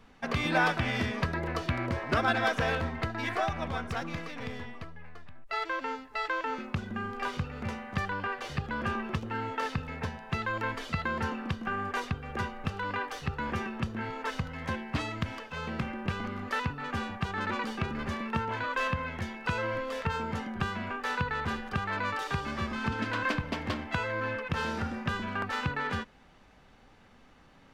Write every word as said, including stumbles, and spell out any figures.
La vie, non mademoiselle, il faut comprendre ça qui finit.